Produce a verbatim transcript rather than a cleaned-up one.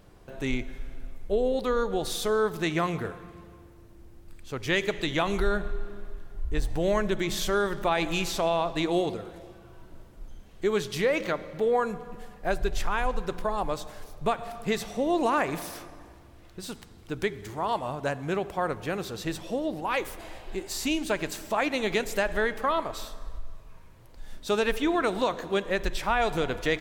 The older will serve the younger. So Jacob the younger is born to be served by Esau the older. It was Jacob born as the child of the promise, but his whole life, this is the big drama, that middle part of Genesis, his whole life, it seems like it's fighting against that very promise. So that if you were to look when, at the childhood of Jacob,